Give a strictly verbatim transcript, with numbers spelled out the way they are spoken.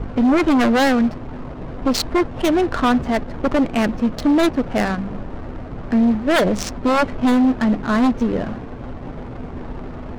and moving around, his foot came in contact with an empty tomato can, and this gave him an idea.